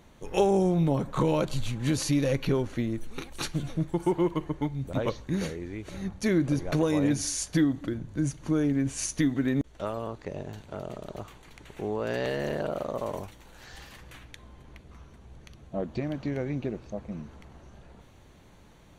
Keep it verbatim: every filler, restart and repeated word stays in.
Oh my god, did you just see that kill feed? Nice, crazy. Dude, this plane, plane is stupid. This plane is stupid. And oh, okay. Uh, well. Oh, damn it, dude, I didn't get a fucking...